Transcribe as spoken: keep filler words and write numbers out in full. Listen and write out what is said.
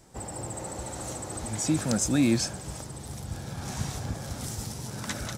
You can see from its leaves.